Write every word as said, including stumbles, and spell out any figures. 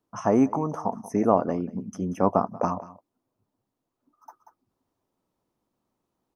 喺觀塘紫羅里唔見咗個銀包